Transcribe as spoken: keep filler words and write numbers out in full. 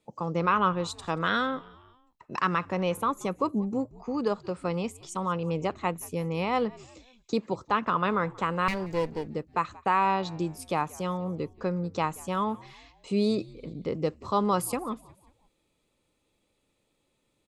qu'on démarre l'enregistrement, à ma connaissance, il n'y a pas beaucoup d'orthophonistes qui sont dans les médias traditionnels, qui est pourtant quand même un canal de, de, de partage, d'éducation, de communication, puis de, de promotion, en fait.